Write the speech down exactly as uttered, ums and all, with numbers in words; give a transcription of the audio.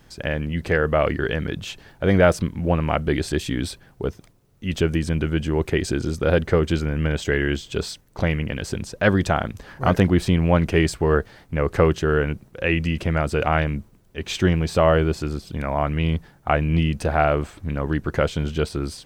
and you care about your image. I think that's one of my biggest issues with each of these individual cases is the head coaches and administrators just claiming innocence every time. Right. I don't think we've seen one case where, you know, a coach or an A D came out and said, I am extremely sorry. This is, you know, on me. I need to have, you know, repercussions just as